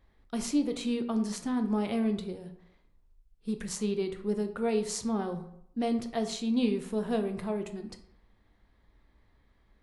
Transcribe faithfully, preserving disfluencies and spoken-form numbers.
"I see that you understand my errand here," he proceeded with a grave smile, meant, as she knew, for her encouragement.